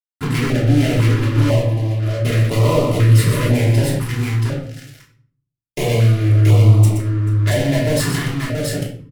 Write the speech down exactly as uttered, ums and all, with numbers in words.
porque la vida no, no tiene color, tiene sufrimiento, sufrimiento. Eh, eh, hay una cosa, hay una cosa